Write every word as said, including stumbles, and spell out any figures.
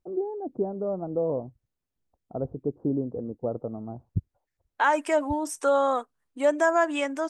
También aquí ando, ando, ahora sí que chilling en mi cuarto nomás. Ay, qué gusto. Yo andaba viendo